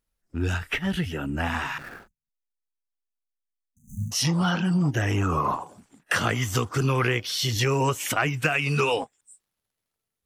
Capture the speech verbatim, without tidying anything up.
わかるよな。始まるんだよ。海賊の歴史上最大の